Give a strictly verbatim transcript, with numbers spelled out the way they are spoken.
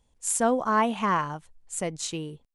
"So I have," said she.